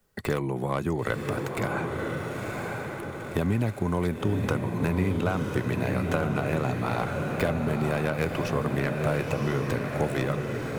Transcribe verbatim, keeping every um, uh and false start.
kelluvaa juurenpätkää. Ja minä kun olin tuntenut ne niin lämpiminä ja täynnä elämää, kämmeniä ja etusormien päitä myöten kovia,